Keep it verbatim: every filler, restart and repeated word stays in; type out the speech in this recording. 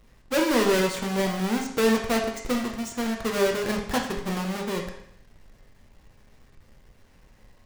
When they rose from their knees, Bonaparte extended his hand to Rhoda and patted him on the head.